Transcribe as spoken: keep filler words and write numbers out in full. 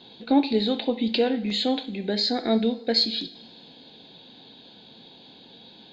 fréquente les eaux tropicales du centre du bassin Indo-Pacifique.